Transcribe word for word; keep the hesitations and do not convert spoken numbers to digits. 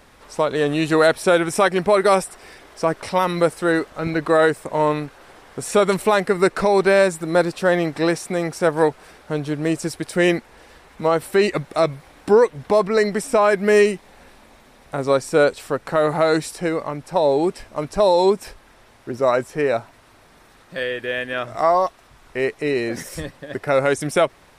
Slightly unusual episode of the Cycling Podcast as I clamber through undergrowth on the southern flank of the Col d'Ayers, the Mediterranean glistening several hundred metres between my feet, a, a brook bubbling beside me as I search for a co-host who I'm told, I'm told resides here. Hey Daniel. Oh, it is the co-host himself.